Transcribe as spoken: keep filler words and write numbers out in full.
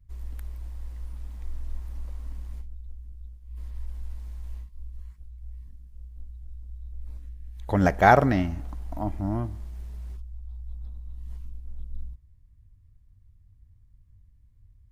Con la carne. Ajá.